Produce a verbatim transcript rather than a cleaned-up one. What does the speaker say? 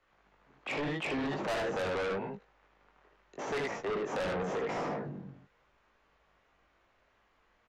three three five seven, six eight seven six.